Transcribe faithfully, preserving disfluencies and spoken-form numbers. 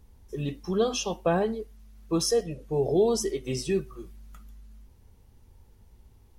Les poulains champagne possèdent une peau rose et des yeux bleus.